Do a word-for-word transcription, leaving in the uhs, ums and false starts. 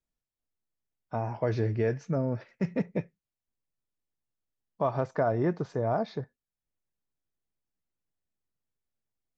Ah, Roger Guedes não. O Arrascaeta, você acha?